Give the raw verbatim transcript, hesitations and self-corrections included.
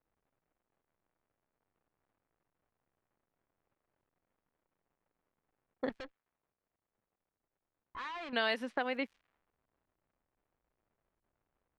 Ay, no, eso está muy difícil.